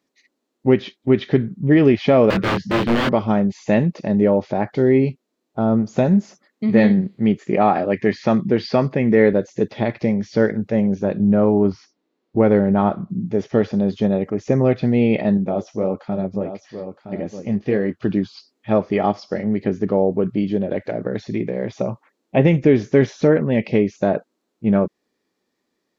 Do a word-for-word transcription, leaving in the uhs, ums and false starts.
which which could really show that there's there's more behind scent and the olfactory um, sense Mm-hmm. than meets the eye. Like there's some there's something there that's detecting certain things that knows whether or not this person is genetically similar to me, and thus will kind of like, I guess, in theory, produce healthy offspring because the goal would be genetic diversity there. So I think there's there's certainly a case that, you know,